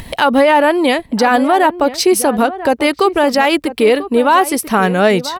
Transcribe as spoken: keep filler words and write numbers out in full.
अभयारण्य जानवर आ पक्षी सभक कतेको प्रजाति केर निवास स्थान अछि।